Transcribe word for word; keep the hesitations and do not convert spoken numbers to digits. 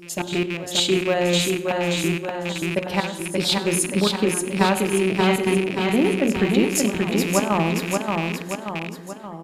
Some people, she was, she was, she was the cast, the she was working casting, casting, and even producing as well, as well, as well, as well.